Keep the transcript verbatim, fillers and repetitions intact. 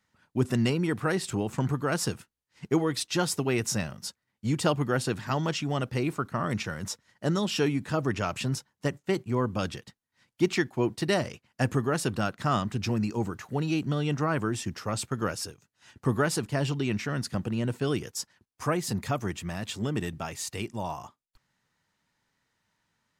with the Name Your Price tool from Progressive. It works just the way it sounds. You tell Progressive how much you want to pay for car insurance, and they'll show you coverage options that fit your budget. Get your quote today at Progressive dot com to join the over twenty-eight million drivers who trust Progressive. Progressive Casualty Insurance Company and Affiliates. Price and coverage match limited by state law.